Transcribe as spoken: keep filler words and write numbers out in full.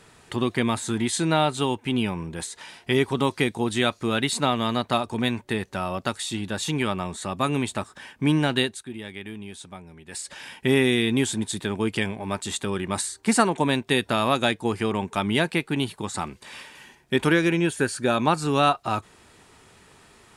届けますリスナーズオピニオンです。えー、この OK 工事アップはリスナーのあなた、コメンテーター、私田新業アナウンサー、番組スタッフみんなで作り上げるニュース番組です。えー、ニュースについてのご意見お待ちしております。今朝のコメンテーターは外交評論家三宅邦彦さん。えー、取り上げるニュースですが、まずは